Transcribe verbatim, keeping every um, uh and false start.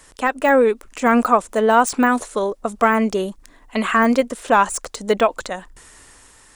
Khepgaruk drank off the last mouthful of brandy and handed the flask to the doctor.